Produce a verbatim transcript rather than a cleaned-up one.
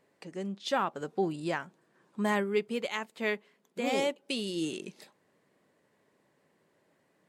可跟 job 的不一样。我们来 repeat after Debbie